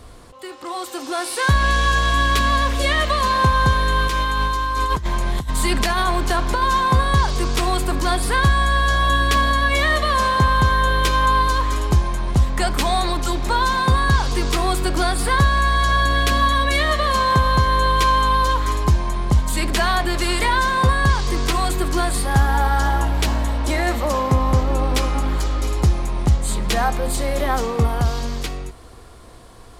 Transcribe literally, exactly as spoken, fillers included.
Ты просто в глазах его всегда утопала. Ты просто в глазах его как в омут упала. Ты просто глазам его всегда доверяла. Ты просто в глазах его себя потеряла.